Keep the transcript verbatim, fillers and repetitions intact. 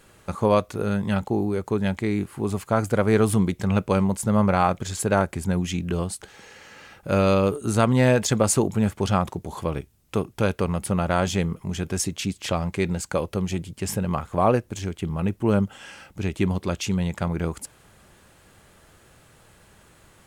chovat nějakou, jako nějaký v uvozovkách zdravý rozum, byť tenhle pojem moc nemám rád, protože se dá taky zneužít dost. Uh, za mě třeba jsou úplně v pořádku pochvaly. To, to je to, na co narážím. Můžete si číst články dneska o tom, že dítě se nemá chválit, protože ho tím manipulujeme, protože tím ho tlačíme někam, kde ho chceme.